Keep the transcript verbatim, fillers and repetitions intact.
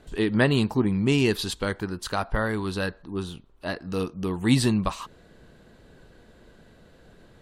It, many, including me, have suspected that Scott Perry was at was at the the reason behind